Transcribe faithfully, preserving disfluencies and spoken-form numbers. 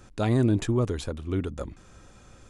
Diane and two others had eluded them.